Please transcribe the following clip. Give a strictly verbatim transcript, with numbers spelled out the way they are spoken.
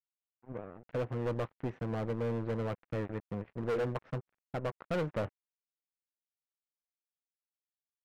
Telefonuyla baktıysa madem onun üzerine vakit kaybetmemiş. Burada ben baksam ha bakarız da